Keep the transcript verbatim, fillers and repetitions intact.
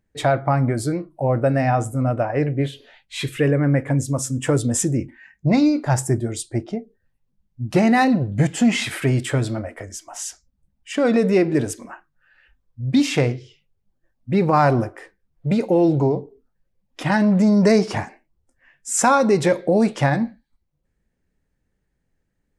çarpan gözün orada ne yazdığına dair bir şifreleme mekanizmasını çözmesi değil. Neyi kastediyoruz peki? Genel bütün şifreyi çözme mekanizması. Şöyle diyebiliriz buna. Bir şey, bir varlık, bir olgu kendindeyken, sadece oyken